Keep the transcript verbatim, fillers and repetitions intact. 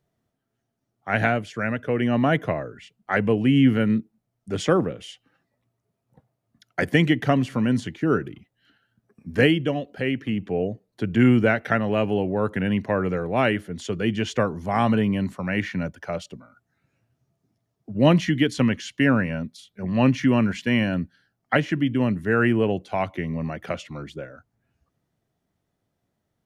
I have ceramic coating on my cars. I believe in the service. I think it comes from insecurity. They don't pay people to do that kind of level of work in any part of their life, and so they just start vomiting information at the customer. Once you get some experience and once you understand, I should be doing very little talking when my customer's there.